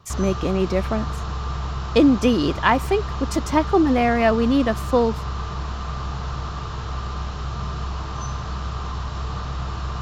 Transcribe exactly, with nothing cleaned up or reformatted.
make any difference? Indeed, I think to tackle malaria we need a full